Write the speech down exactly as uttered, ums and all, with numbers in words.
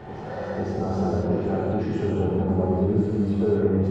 esnasında tekrar dışı sözlerine alabiliriz.